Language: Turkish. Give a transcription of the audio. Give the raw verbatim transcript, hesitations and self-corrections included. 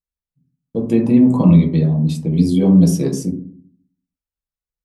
O dediğim konu gibi yani işte vizyon meselesi.